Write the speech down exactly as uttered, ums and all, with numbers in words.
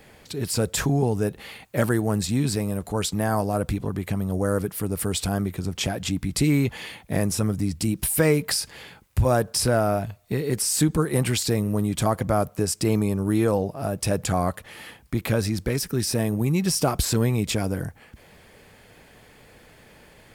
It's a tool that everyone's using. And of course, now a lot of people are becoming aware of it for the first time because of Chat G P T and some of these deep fakes. But uh, it's super interesting when you talk about this Damian Reel uh, TED Talk, because he's basically saying we need to stop suing each other.